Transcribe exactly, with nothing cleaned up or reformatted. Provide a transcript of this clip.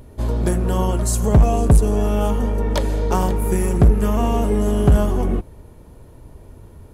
Been on this road too long, I'm feeling all alone.